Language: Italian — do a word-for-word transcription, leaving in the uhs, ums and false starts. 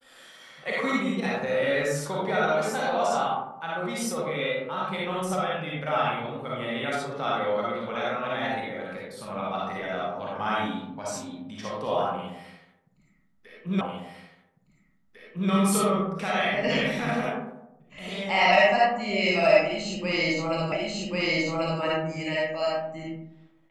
E quindi niente, è scoppiata questa cosa, hanno visto che anche non sapendo i brani, comunque mi hai riascoltato e ho capito quali erano le metriche perché sono la batteria da ormai quasi diciotto anni. No, non sono carente. Eh, E ma infatti, vabbè, finisci poi, sono una, finisci poi, sono una domandina, infatti.